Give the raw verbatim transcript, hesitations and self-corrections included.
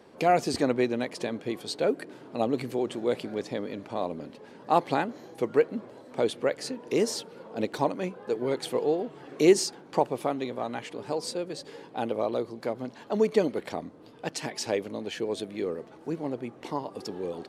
Gareth is going to be the next M P for Stoke, and I'm looking forward to working with him in Parliament. Our plan for Britain post-Brexit is an economy that works for all, is proper funding of our National Health Service and of our local government, and we don't become a tax haven on the shores of Europe. We want to be part of the world.